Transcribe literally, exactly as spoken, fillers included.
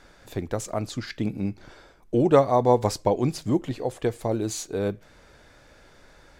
fängt das an zu stinken. Oder aber, was bei uns wirklich oft der Fall ist, äh,